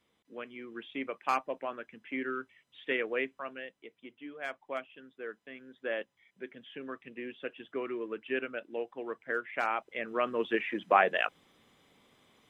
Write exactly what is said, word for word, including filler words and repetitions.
when you receive a pop-up on the computer, stay away from it. If you do have questions, there are things that the consumer can do, such as go to a legitimate local repair shop and run those issues by them.